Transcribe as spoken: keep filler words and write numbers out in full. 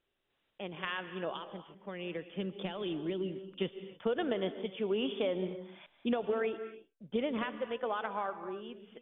and have, you know, offensive coordinator Tim Kelly really just put him in a situation, you know, where he didn't have to make a lot of hard reads.